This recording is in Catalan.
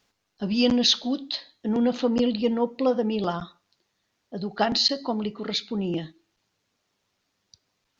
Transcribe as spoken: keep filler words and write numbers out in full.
Havia nascut en una família noble de Milà, educant-se com li corresponia.